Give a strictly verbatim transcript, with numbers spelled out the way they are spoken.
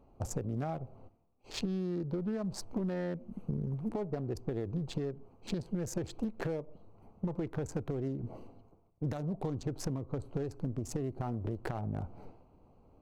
la seminar și Duduia îmi spune, vorbeam despre religie și îmi spune să știi că mă voi căsători, dar nu concep să mă căsătoresc în biserica anglicană.